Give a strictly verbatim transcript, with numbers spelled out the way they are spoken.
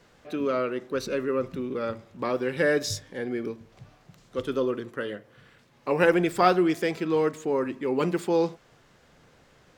To uh, request everyone to uh, bow their heads, and we will go to the Lord in prayer. Our Heavenly Father, we thank you, Lord, for your wonderful